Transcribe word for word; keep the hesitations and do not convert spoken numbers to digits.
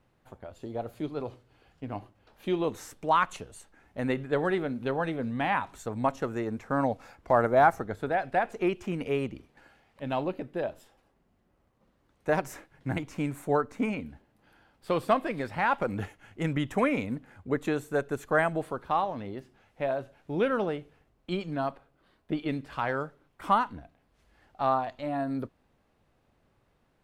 Africa. So you got a few little, you know, few little splotches. And they, there weren't even there weren't even maps of much of the internal part of Africa. So that that's eighteen eighty. And now look at this. That's nineteen fourteen. So something has happened in between, which is that the scramble for colonies has literally eaten up the entire continent. Uh, and the